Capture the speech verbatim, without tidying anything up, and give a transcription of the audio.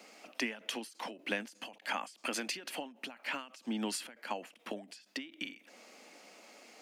Der T U S Koblenz Podcast, präsentiert von plakat Bindestrich verkauft Punkt de.